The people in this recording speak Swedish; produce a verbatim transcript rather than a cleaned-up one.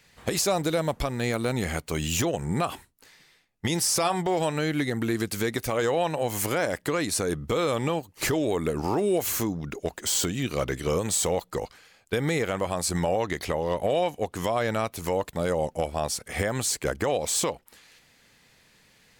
Hejsan Dilemma-panelen, jag heter Jonna. Min sambo har nyligen blivit vegetarian och vräker i sig bönor, kål, raw food och syrade grönsaker. Det är mer än vad hans mage klarar av och varje natt vaknar jag av hans hemska gaser.